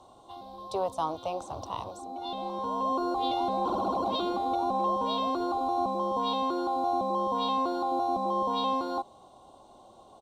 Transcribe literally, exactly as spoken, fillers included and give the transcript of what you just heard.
do its own thing sometimes.